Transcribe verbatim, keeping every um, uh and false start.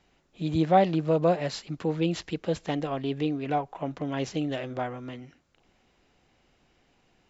he defined liveable as improving people's standard of living without compromising the environment